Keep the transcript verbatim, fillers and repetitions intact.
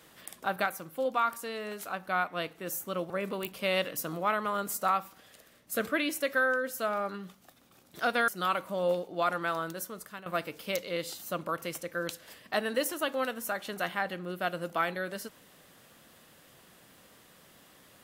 I've got some full boxes. I've got like this little rainbowy kit, some watermelon stuff, some pretty stickers, some other nautical watermelon. This one's kind of like a kit-ish, some birthday stickers. And then this is like one of the sections I had to move out of the binder. This is